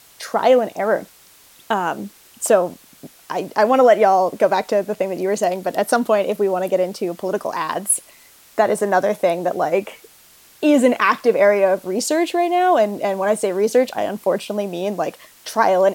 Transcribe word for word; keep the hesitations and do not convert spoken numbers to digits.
trial and error. Um, so I, I want to let y'all go back to the thing that you were saying, but at some point, if we want to get into political ads, that is another thing that like is an active area of research right now. And, and when I say research, I unfortunately mean like trial and